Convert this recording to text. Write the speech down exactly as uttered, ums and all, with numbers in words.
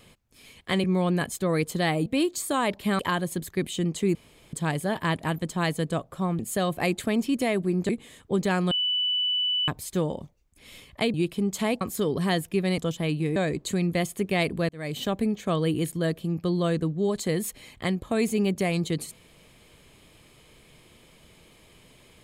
And more on that story today. Beachside Council add a subscription to Advertiser at advertiser dot com itself a twenty-day window or download App Store. A you can take council has given it .a u to investigate whether a shopping trolley is lurking below the waters and posing a danger to